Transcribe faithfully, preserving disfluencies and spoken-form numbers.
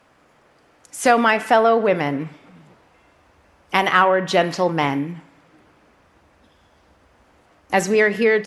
So, my fellow women and our gentlemen, as we are here